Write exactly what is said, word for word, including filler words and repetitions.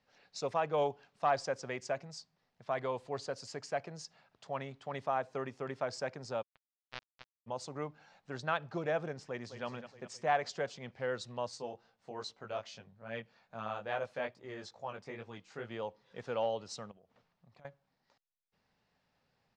So if I go five sets of eight seconds, if I go four sets of six seconds, twenty, twenty-five, thirty, thirty-five seconds of muscle group, there's not good evidence, ladies and gentlemen, that static stretching impairs muscle force production, right? Uh, that effect is quantitatively trivial, if at all discernible, okay?